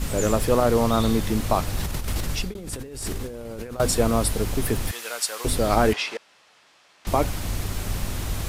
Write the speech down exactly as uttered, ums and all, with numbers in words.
care la fel are un anumit impact. Și bineînțeles, relația noastră cu Federația Rusă are și impact.